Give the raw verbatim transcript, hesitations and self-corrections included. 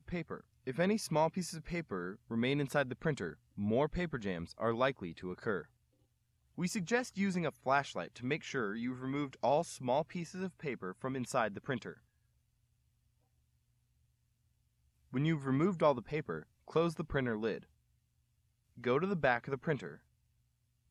Paper. If any small pieces of paper remain inside the printer, more paper jams are likely to occur. We suggest using a flashlight to make sure you've removed all small pieces of paper from inside the printer. When you've removed all the paper, close the printer lid. Go to the back of the printer.